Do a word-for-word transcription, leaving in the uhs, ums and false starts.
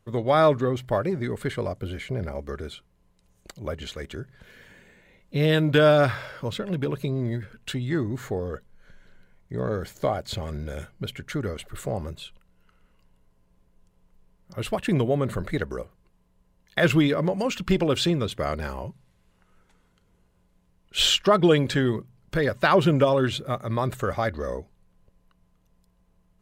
For the Wildrose Party, the official opposition in Alberta's legislature. And uh, we'll certainly be looking to you for your thoughts on uh, Mister Trudeau's performance. I was watching The Woman from Peterborough. As we, uh, most people have seen this by now, struggling to pay one thousand dollars a month for hydro,